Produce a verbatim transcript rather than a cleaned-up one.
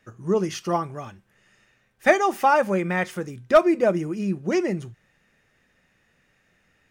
really strong run. Fatal five-way match for the W W E Women's